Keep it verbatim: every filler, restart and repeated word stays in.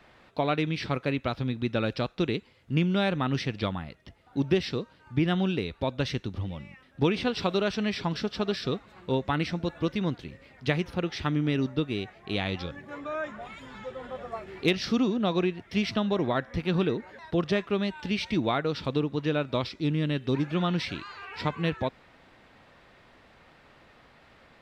কলাডেমি সরকারি প্রাথমিক বিদ্যালয় চত্বরে নিম্ন আয়ের মানুষের জমায়েত, উদ্দেশ্য বিনামূল্যে পদ্মা সেতু ভ্রমণ। বরিশাল সদর আসনের সংসদ সদস্য ও পানি সম্পদ প্রতিমন্ত্রী জাহিদ ফারুক শামীমের উদ্যোগে এই আয়োজন। এর শুরু নগরীর ত্রিশ নম্বর ওয়ার্ড থেকে হলেও পর্যায়ক্রমে ত্রিশটি ওয়ার্ড ও সদর উপজেলার দশ ইউনিয়নের দরিদ্র মানুষই স্বপ্নের পথ